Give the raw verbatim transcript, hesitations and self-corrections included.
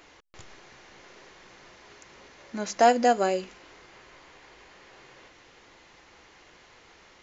ну ставь давай